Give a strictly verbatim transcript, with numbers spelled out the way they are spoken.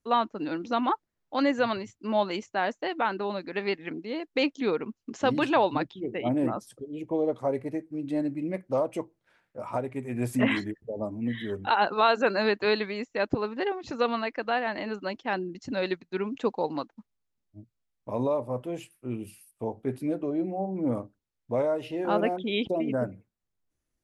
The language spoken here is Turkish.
falan tanıyorum zaman. O ne zaman is- mola isterse ben de ona göre veririm diye bekliyorum. İyi Sabırlı işte. olmak Çünkü işte hani aslında. psikolojik olarak hareket etmeyeceğini bilmek daha çok e, hareket edesin geliyor falan, onu diyorum. Aa, bazen evet öyle bir hissiyat olabilir ama şu zamana kadar yani en azından kendim için öyle bir durum çok olmadı. Vallahi Fatoş, e, sohbetine doyum olmuyor. Bayağı şey Valla öğrendim keyifliydi. senden.